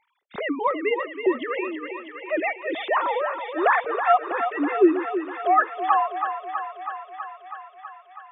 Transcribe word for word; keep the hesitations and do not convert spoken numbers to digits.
ten more minutes to dream. Connect the show. Let's go with the news. Sports Talk.